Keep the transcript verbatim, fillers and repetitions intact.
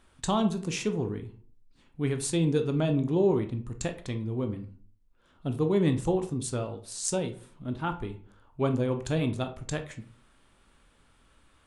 Times of the chivalry, we have seen that the men gloried in protecting the women, and the women thought themselves safe and happy when they obtained that protection.